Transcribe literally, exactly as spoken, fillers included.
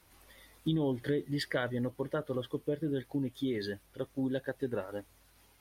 Inoltre gli scavi hanno portato alla scoperta di alcune chiese, tra cui la cattedrale.